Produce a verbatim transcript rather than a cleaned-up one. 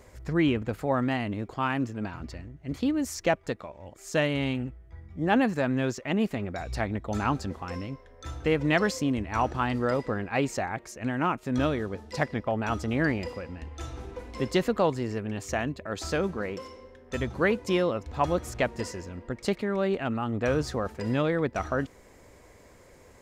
three of the four men who climbed the mountain, and he was skeptical, saying, "None of them knows anything about technical mountain climbing. They have never seen an alpine rope or an ice axe and are not familiar with technical mountaineering equipment. The difficulties of an ascent are so great that a great deal of public skepticism, particularly among those who are familiar with the hard